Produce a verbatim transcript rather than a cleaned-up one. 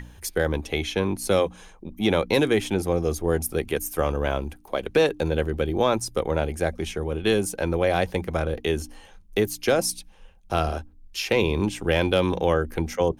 experimentation. So, you know, innovation is one of those words that gets thrown around quite a bit and that everybody wants, but we're not exactly sure what it is. And the way I think about it is it's just uh, change, random or controlled.